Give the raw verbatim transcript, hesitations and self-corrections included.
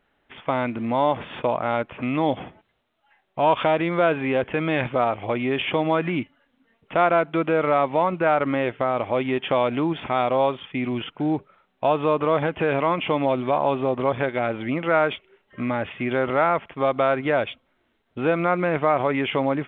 اسفند ماه ساعت نه. آخرین وضعیت محورهای شمالی. تردد روان در محورهای چالوس، هراز، فیروزکوه، آزادراه تهران شمال و آزادراه قزوین رشت، مسیر رفت و برگشت. ضمناً محورهای شمالی